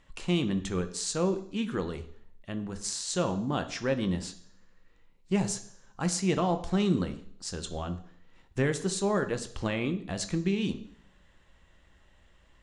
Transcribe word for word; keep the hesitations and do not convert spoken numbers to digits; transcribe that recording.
came into it so eagerly and with so much readiness. "Yes, I see it all plainly," says one. "There's the sword as plain as can be."